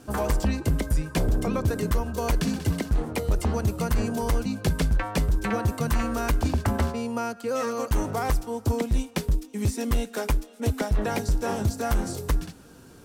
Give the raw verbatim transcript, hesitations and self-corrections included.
For street, a lot of the gun body. But you want the gun mori. You want the gun maki. Me maki, oh. Go to Baspo Coli. If you say make a, make a dance, dance, dance.